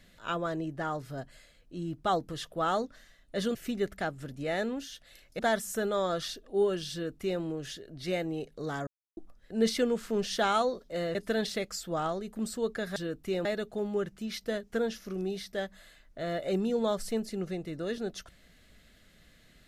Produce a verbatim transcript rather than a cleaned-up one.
Awani Dalva e Paulo Pascoal, a Junta Filha de Cabo-Verdianos. Juntar-se a nós, hoje temos Jenny Larue. Nasceu no Funchal, é transexual e começou a carreira como artista transformista em mil novecentos e noventa e dois, na discoteca